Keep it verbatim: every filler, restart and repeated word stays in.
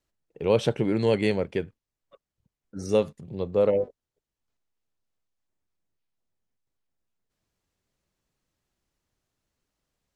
اللي هو شكله بيقول ان هو جيمر كده. بالظبط، النضاره.